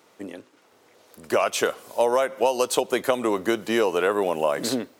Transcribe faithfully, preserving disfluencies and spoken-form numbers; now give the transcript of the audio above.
union. Gotcha. All right. Well, let's hope they come to a good deal that everyone likes. Mm-hmm.